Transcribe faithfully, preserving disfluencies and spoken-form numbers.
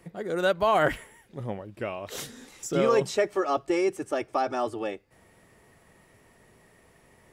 I go to that bar. Oh my god. So, do you like check for updates? It's like five miles away.